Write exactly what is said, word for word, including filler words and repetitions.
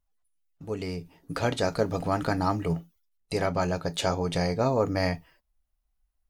बोले, घर जाकर भगवान का नाम लो, तेरा बालक अच्छा हो जाएगा और मैं